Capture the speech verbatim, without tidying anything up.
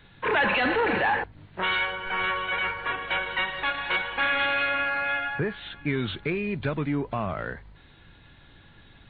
Radio Andorra. This is A W R.